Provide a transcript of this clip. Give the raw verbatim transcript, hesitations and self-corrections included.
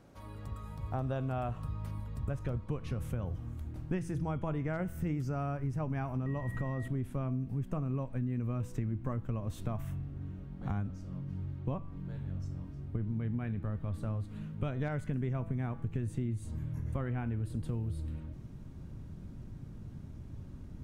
And then uh, let's go butcher Phil. This is my buddy Gareth. He's uh, he's helped me out on a lot of cars. We've um, we've done a lot in university. We broke a lot of stuff. Mainly and ourselves. What? Mainly ourselves. We we mainly broke ourselves. But Gareth's going to be helping out because he's very handy with some tools.